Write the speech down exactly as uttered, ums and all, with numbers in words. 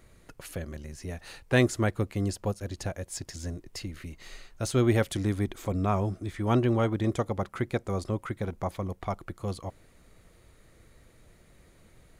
families. Yeah. Thanks, Michael Kenyi, sports editor at Citizen T V. That's where we have to leave it for now. If you're wondering why we didn't talk about cricket, there was no cricket at Buffalo Park because of